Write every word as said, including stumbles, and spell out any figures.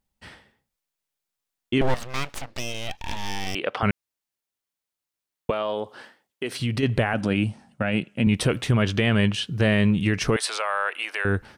It was meant to be a, a punishment. Well, if you did badly, right, and you took too much damage, then your choices are either